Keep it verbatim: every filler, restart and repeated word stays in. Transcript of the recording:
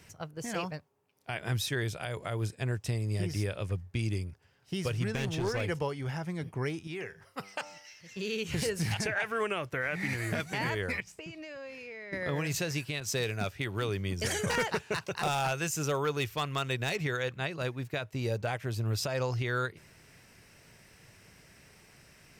of the you statement. Know, I, I'm serious. I, I was entertaining the he's, idea of a beating. He's but he really worried like, about you having a great year. He is. To everyone out there, Happy New Year. Happy, Happy New Year. Happy New Year. When he says he can't say it enough, he really means it. uh, this is a really fun Monday night here at Nightlight. We've got the uh, Doctors in Recital here.